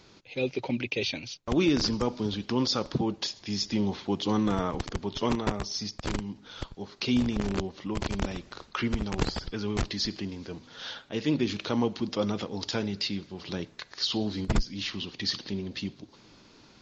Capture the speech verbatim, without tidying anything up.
health complications. We as Zimbabweans, we don't support this thing of Botswana, of the Botswana system of caning or flogging like criminals as a way of disciplining them. I think they should come up with another alternative of like solving these issues of disciplining people.